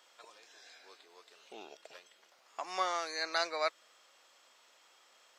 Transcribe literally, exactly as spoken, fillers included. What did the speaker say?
Okay okay thank you. அம்மா நாங்கள் வர